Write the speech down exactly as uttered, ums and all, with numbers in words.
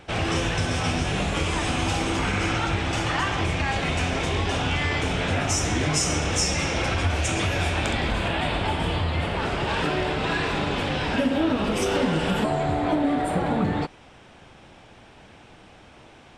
That's the real science. The world is full of